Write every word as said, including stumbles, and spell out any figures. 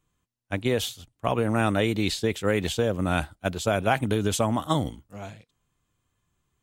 I guess probably around eighty-six or eighty-seven, I, I decided I can do this on my own. Right.